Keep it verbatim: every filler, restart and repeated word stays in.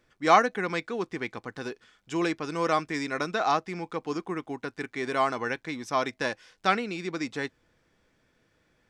வியாழக்கிழமைக்கு ஒத்திவைக்கப்பட்டது. ஜூலை பதினோராம் தேதி நடந்த அதிமுக பொதுக்குழு கூட்டத்திற்கு எதிரான வழக்கை விசாரித்த தனி நீதிபதி ஜெய